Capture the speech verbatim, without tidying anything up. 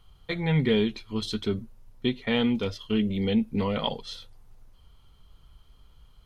Mit eigenem Geld rüstete Bingham das Regiment neu aus.